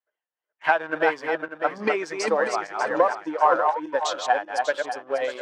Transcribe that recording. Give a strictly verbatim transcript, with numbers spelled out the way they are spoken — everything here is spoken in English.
had an amazing, amazing, amazing storyline. I loved the art that she had, especially the way